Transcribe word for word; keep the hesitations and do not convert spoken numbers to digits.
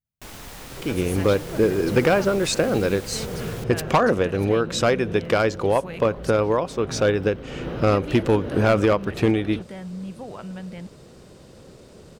game, but the, the guys understand that it's it's part of it, and we're excited that guys go up, but uh, we're also excited that uh, people have the opportunity.